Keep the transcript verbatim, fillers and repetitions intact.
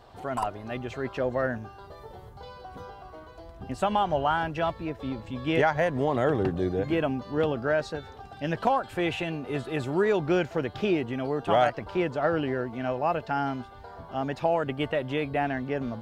in front of you, and they just reach over and and some of them will line jump you if you if you get. Yeah, I had one earlier do that. Get them real aggressive. And the carp fishing is is real good for the kids. You know, we were talking right. about the kids earlier. You know, a lot of times um, it's hard to get that jig down there and get them